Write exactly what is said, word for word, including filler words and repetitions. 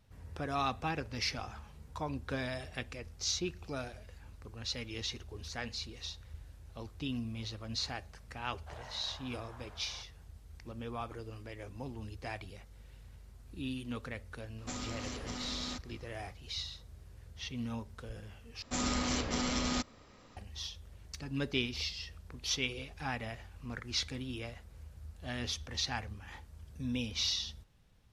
Però a part d'això, com que aquest cicle, per una sèrie de circumstàncies, el tinc més avançat que altres, jo veig la meva obra d'una manera molt unitària i no crec que en els gèneres literaris, sinó que tanmateix potser ara m'arriscaria a expressar-me més